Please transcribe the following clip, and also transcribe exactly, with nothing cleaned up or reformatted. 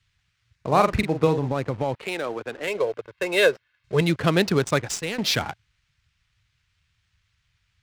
A lot of people build them like a volcano with an angle, but the thing is, when you come into it, it's like a sand shot.